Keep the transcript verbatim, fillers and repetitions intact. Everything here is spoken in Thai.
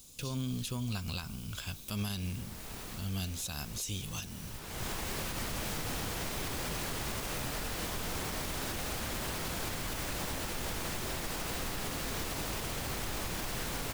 ช่วงช่วงหลังๆครับประมาณประมาณ สามถึงสี่ วัน